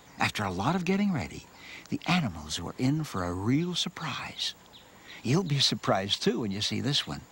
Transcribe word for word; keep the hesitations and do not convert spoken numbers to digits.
After a lot of getting ready, the animals were in for a real surprise. You'll be surprised, too, when you see this one.